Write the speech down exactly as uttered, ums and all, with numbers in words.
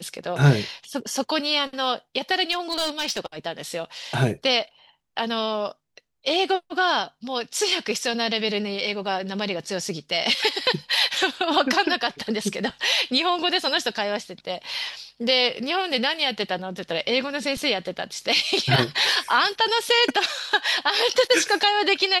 ですけど、はい。そ、そこにあの、やたら日本語が上手い人がいたんですよ。はい。で、あの、英語がもう通訳必要なレベルに英語が、訛りが強すぎてわかんなかったんですけど、日本語でその人会話してて、で、日本で何やってたのって言ったら、英語の先生やってたって言って、いや、はい。あんたの生徒、あんたとしか会話できない